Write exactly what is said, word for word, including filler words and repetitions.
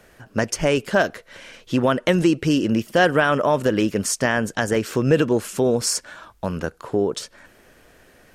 Matej Kirk. He won M V P in the third round of the league and stands as a formidable force on the court.